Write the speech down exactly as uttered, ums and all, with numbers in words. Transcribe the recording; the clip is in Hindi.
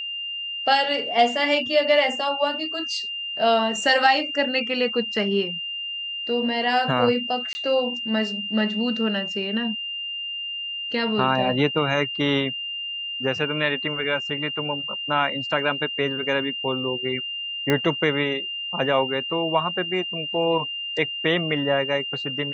पर ऐसा है कि अगर ऐसा हुआ कि कुछ सरवाइव करने के लिए कुछ चाहिए, तो मेरा हाँ। कोई पक्ष तो मज, मजबूत होना चाहिए ना। क्या हाँ बोलते यार, हो? ये तो है कि जैसे तुमने एडिटिंग वगैरह सीख ली, तुम अपना इंस्टाग्राम पे पेज वगैरह भी खोल लोगे, यूट्यूब पे भी आ जाओगे, तो वहां पे भी तुमको एक फेम मिल जाएगा, एक प्रसिद्धि